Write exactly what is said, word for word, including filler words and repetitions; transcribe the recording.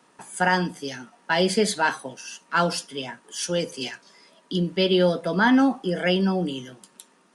Francia, Países Bajos, Austria, Suecia, Imperio Otomano y Reino Unido.